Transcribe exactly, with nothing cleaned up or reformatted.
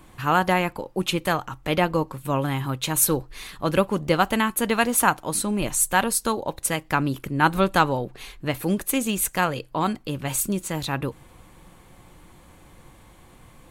Halada jako učitel a pedagog volného času. Od roku devatenáct set devadesát osm je starostou obce Kamík nad Vltavou. Ve funkci získali on i vesnice řadu